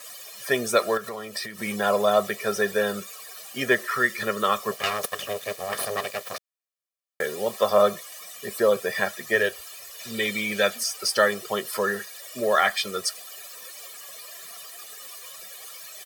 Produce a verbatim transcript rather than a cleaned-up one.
things that were going to be not allowed because they then either create kind of an awkward balance between people where someone get the they want the hug, they feel like they have to get it. Maybe that's the starting point for more action that's